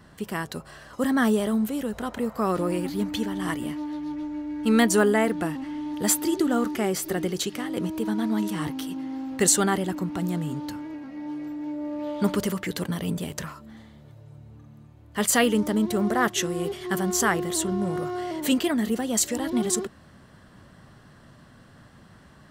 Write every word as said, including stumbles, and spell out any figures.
Oramai era un vero e proprio coro e riempiva l'aria. In mezzo all'erba, la stridula orchestra delle cicale metteva mano agli archi per suonare l'accompagnamento. Non potevo più tornare indietro. Alzai lentamente un braccio e avanzai verso il muro, finché non arrivai a sfiorarne le superfici.